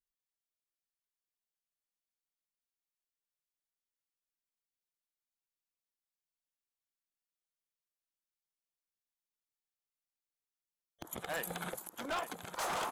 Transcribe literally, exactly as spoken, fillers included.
Hey, do not